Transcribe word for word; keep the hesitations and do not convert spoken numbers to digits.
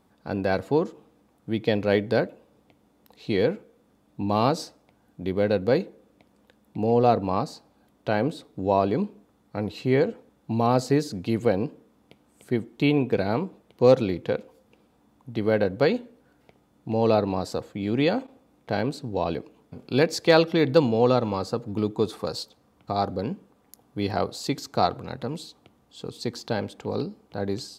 and therefore we can write that here mass divided by molar mass times volume, and here mass is given fifteen gram per liter divided by molar mass of urea times volume. Let us calculate the molar mass of glucose first. Carbon, we have six carbon atoms, so six times twelve, that is